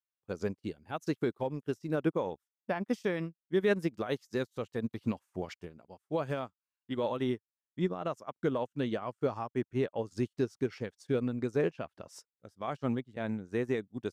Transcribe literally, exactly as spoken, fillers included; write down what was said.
präsentieren. Herzlich willkommen, Christina Dückehoff. Dankeschön. Wir werden Sie gleich selbstverständlich noch vorstellen. Aber vorher, lieber Olli, wie war das abgelaufene Jahr für H P P aus Sicht des geschäftsführenden Gesellschafters? Das war schon wirklich ein sehr, sehr gutes